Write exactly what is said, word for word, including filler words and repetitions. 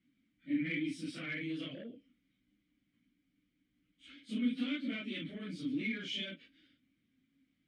and maybe society as a whole. So we've talked about the importance of leadership,